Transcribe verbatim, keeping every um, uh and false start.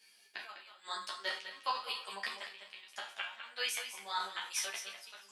pero había un montón de tiempo y como que entendía que yo estaba trabajando y se acomodaban a mis horarios.